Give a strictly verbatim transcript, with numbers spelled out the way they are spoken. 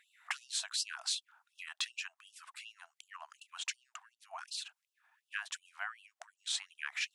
To the success, the attention both of King and Ptolemy was turned toward the west. He has to be very important scenic action